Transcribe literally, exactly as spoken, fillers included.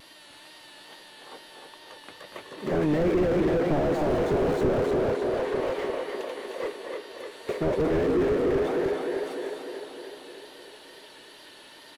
Your negative positive. What would I do?